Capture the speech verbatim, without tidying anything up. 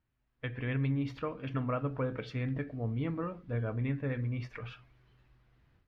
El Primer Ministro es nombrado por el Presidente como miembro del Gabinete de Ministros.